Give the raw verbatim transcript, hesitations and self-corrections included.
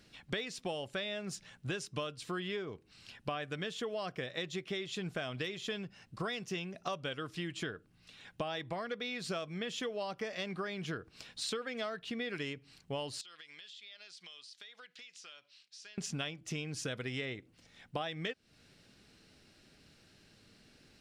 Baseball fans, this Bud's for you. By the Mishawaka Education Foundation, granting a better future. By Barnaby's of Mishawaka and Granger, serving our community while serving Michiana's most favorite pizza since nineteen seventy-eight. By Mid